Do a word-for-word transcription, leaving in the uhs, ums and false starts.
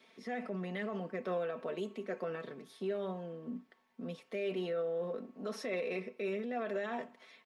¿sabes? Combina como que todo, la política con la religión, misterio, no sé, es, es la verdad,